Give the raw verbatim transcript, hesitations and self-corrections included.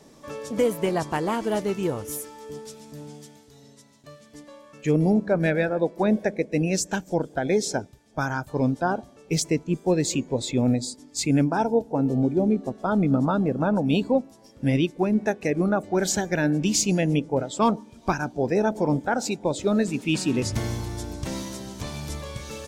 Desde la palabra de Dios. Yo nunca me había dado cuenta que tenía esta fortaleza para afrontar este tipo de situaciones. Sin embargo, cuando murió mi papá, mi mamá, mi hermano, mi hijo, me di cuenta que había una fuerza grandísima en mi corazón para poder afrontar situaciones difíciles.